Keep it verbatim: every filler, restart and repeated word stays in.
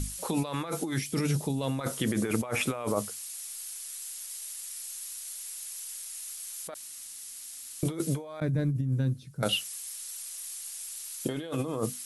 kullanmak uyuşturucu kullanmak gibidir. Başlığa bak. Du- dua eden dinden çıkar. Görüyorsun değil mi?